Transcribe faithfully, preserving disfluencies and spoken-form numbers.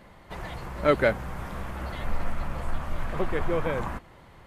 Okay. Okay, go ahead.